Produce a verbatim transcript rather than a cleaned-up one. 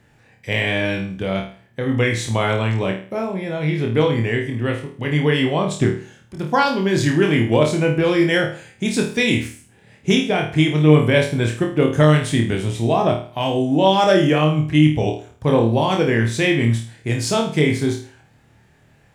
And uh, everybody's smiling like, well, you know, he's a billionaire. He can dress any way he wants to. But the problem is he really wasn't a billionaire. He's a thief. He got people to invest in this cryptocurrency business. A lot of, a lot of young people put a lot of their savings, in some cases,